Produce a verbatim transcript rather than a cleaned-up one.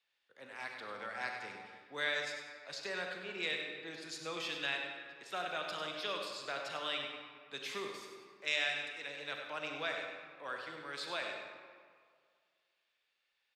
an actor or they're acting. Whereas a stand-up comedian, there's this notion that it's not about telling jokes, it's about telling the truth, and in a, in a funny way or a humorous way.